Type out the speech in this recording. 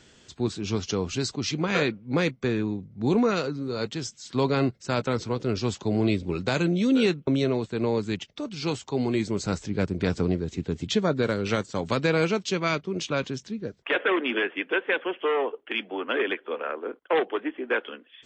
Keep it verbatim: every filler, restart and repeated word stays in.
spus Jos Ceaușescu și mai, mai pe urmă acest slogan s-a transformat în Jos Comunismul. Dar în iunie o mie nouă sute nouăzeci tot Jos Comunismul s-a strigat în Piața Universității. Ce v-a deranjat sau v-a deranjat ceva atunci la acest strigăt? Piața Universității a fost o tribună electorală a opoziției de atunci.